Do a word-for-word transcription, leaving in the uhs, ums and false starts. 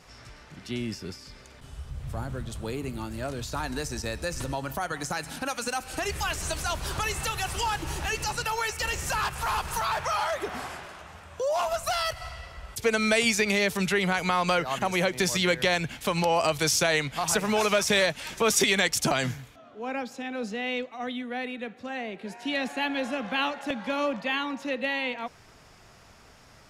Jesus. Freiburg just waiting on the other side, and this is it. This is the moment Freiburg decides enough is enough, and he flashes himself, but he still gets one, and he doesn't know where he's getting shot from. Freiburg! What was that? It's been amazing here from DreamHack Malmo, and we hope to see you again for more of the same. So from all of us here, we'll see you next time. What up, San Jose? Are you ready to play? Because T S M is about to go down today.